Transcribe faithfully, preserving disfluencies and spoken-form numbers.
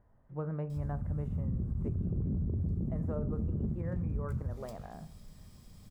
wasn't making enough commission to eat. And so I was looking here in New York and Atlanta.